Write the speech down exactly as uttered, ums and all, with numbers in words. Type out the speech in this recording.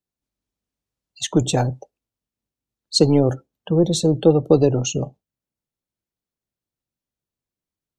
Escuchad. Señor, tú eres el Todopoderoso.